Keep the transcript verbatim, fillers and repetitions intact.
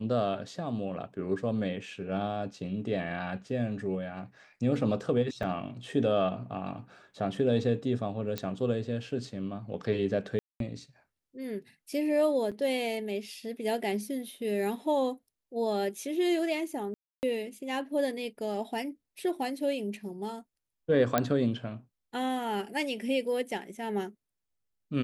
的项目了，比如说美食啊、景点呀、建筑呀，你有什么特别想去的啊、想去的一些地方或者想做的一些事情吗？我可以再推荐一些。嗯，其实我对美食比较感兴趣，然后我其实有点想去新加坡的那个环，是环球影城吗？对，环球影城。啊，那你可以给我讲一下吗？